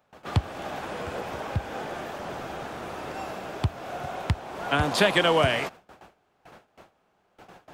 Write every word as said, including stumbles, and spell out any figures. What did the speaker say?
And taken away.